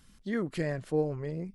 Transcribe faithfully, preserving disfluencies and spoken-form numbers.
You can't fool me.